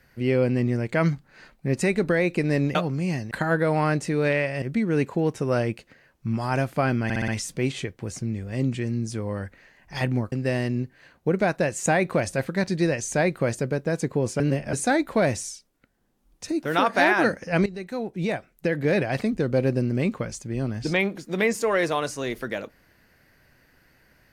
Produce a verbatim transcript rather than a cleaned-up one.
view, and then you're like, I'm going to take a break, and then, oh man, cargo onto it. It'd be really cool to like modify my, my spaceship with some new engines or add more. And then what about that side quest? I forgot to do that side quest. I bet that's a cool side. The side quests take They're forever. Not bad. I mean, they go, yeah, they're good. I think they're better than the main quest, to be honest. The main, the main story is honestly forgettable.